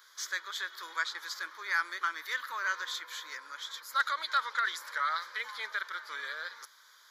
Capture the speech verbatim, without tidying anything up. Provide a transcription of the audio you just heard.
Z tego, że tu właśnie występuje, a my mamy wielką radość i przyjemność. Znakomita wokalistka, pięknie interpretuje.